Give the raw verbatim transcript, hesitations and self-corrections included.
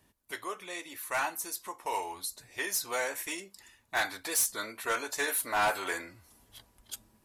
The good Lady Frances proposed his wealthy and distant relative Madeline.